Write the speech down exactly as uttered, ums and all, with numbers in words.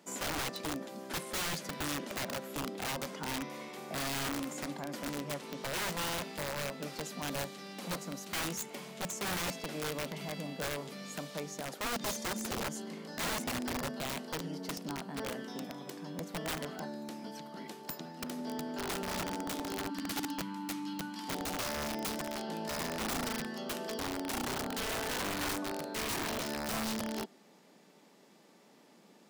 so much. He prefers to be at our feet all the time. And sometimes when we have people over or we just want to have some space, it's so nice to be able to have him go someplace else. Well, he still see us. He's got to look at, but he's just not under our feet all the time. It's wonderful. That's great.